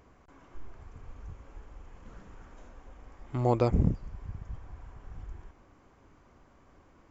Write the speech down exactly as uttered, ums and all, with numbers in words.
мода